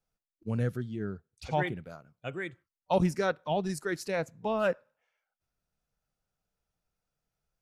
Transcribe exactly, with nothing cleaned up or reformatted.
whenever you're talking Agreed. about him. Agreed. Oh, he's got all these great stats, but